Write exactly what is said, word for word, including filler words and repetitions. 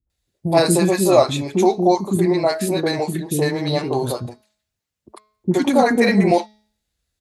Felsefesi var. Şimdi çoğu korku filminin aksine benim o filmi sevmemin yanında o zaten. Kötü karakterin bir